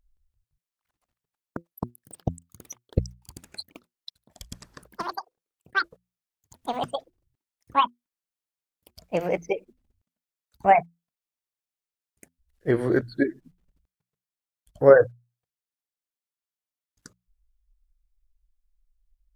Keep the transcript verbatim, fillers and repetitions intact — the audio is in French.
Et vous étiez... Ouais. Et vous étiez... Ouais.